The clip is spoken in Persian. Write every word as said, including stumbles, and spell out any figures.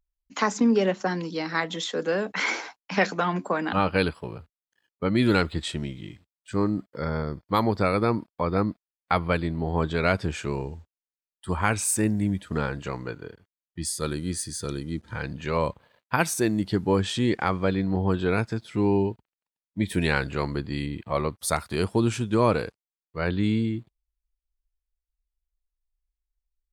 تصمیم گرفتم دیگه هر جور شده اقدام کنم. آه خیلی خوبه و میدونم که چی میگی، چون من معتقدم آدم اولین مهاجرتشو تو هر سنی میتونه انجام بده. بیست سالگی، سی سالگی، پنجاه، هر سنی که باشی اولین مهاجرتت رو میتونی انجام بدی. حالا سختی‌های خودشو داره ولی